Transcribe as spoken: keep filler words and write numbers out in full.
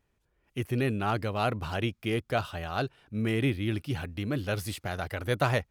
اتنے ناگوار بھاری کیک کا خیال میری ریڑھ کی ہڈی میں لرزش پیدا کر دیتا ہے۔